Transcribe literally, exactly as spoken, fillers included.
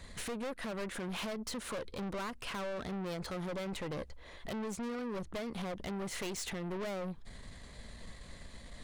figure covered from head to foot in black cowl and mantle had entered it, and was kneeling with bent head and with face turned away.